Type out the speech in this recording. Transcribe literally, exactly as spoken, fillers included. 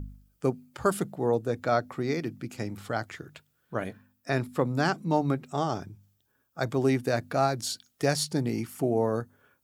the perfect world that God created became fractured. Right. And from that moment on, I believe that God's destiny for